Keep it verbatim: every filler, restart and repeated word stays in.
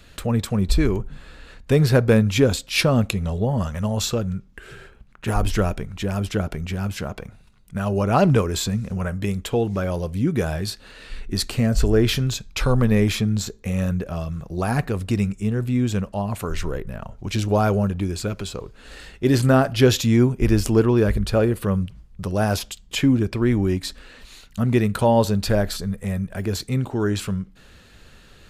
twenty twenty-two, things have been just chunking along, and all of a sudden, jobs dropping, jobs dropping, jobs dropping. Now, what I'm noticing and what I'm being told by all of you guys is cancellations, terminations, and um, lack of getting interviews and offers right now, which is why I wanted to do this episode. It is not just you. It is literally, I can tell you from the last two to three weeks, I'm getting calls and texts and, and I guess inquiries from